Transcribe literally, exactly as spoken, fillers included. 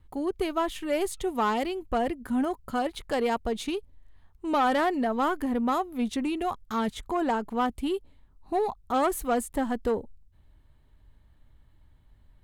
શકું તેવા શ્રેષ્ઠ વાયરિંગ પર ઘણો ખર્ચ કર્યા પછી મારા નવા ઘરમાં વીજળીનો આંચકો લાગવાથી હું અસ્વસ્થ હતો.